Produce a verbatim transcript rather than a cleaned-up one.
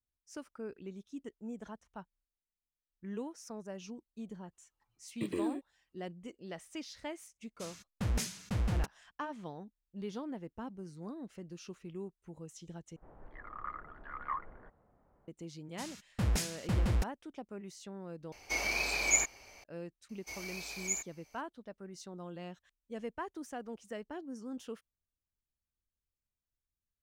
Sauf que les liquides n'hydratent pas. L'eau sans ajout hydrate, suivant la, dé- la sécheresse du corps. Voilà. Avant, les gens n'avaient pas besoin en fait de chauffer l'eau pour euh, s'hydrater. C'était génial. Euh, il n'y avait pas toute la pollution euh, dans euh, tous les problèmes chimiques. Il n'y avait pas toute la pollution dans l'air. Il n'y avait pas tout ça, donc ils n'avaient pas besoin de chauffer.